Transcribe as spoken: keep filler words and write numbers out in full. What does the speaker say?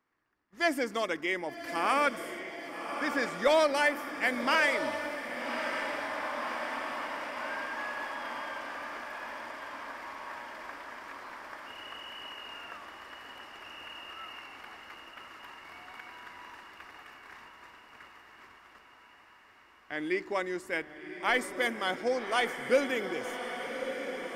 This is not a game of cards. This is your life and mine. And Lee Kuan Yew said, I spent my whole life building this.